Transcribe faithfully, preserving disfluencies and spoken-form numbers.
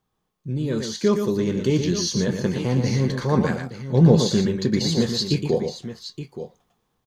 Neo skillfully engages Smith in hand-to-hand combat, almost seeming to be Smith's equal.